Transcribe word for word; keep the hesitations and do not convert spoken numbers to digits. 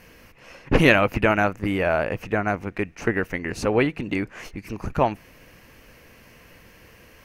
you know, if you don't have the uh, if you don't have a good trigger finger. So what you can do, you can click on